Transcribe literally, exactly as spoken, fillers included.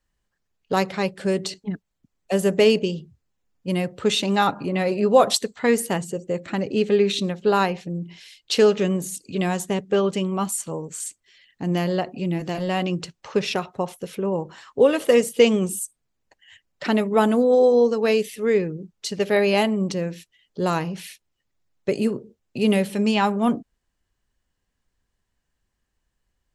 like I could yeah. as a baby, you know, pushing up. You know, you watch the process of the kind of evolution of life and children's, you know, as they're building muscles and they're, you know, they're learning to push up off the floor. All of those things kind of run all the way through to the very end of life. But you, you know, for me, I want